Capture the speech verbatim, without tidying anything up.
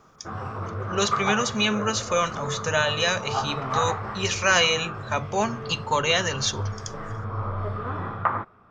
Los primeros miembros fueron Australia, Egipto, Israel, Japón y Corea del Sur.